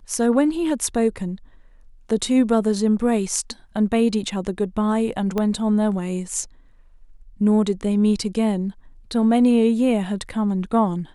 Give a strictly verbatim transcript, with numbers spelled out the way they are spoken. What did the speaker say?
So when he had spoken, the two brothers embraced and bade each other goodbye and went on their ways. Nor did they meet again till many a year had come and gone.